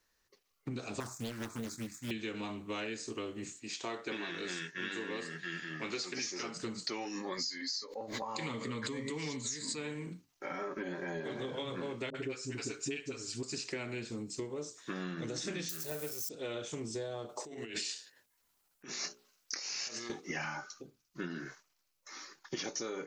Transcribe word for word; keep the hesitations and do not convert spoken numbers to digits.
Und einfach viel wissen ist, wie viel der Mann weiß oder wie, wie stark der Mann ist und sowas. Und das finde ich ganz, ganz dumm und süß. Oh, wow. Genau, genau, okay. dumm und süß sein. Ja, ja, ja, und, oh, oh, danke, dass du mir das erzählt hast, das wusste ich gar nicht und sowas. Mhm. Und das finde ich teilweise äh, schon sehr komisch. Also, ja. Mhm. Ich hatte,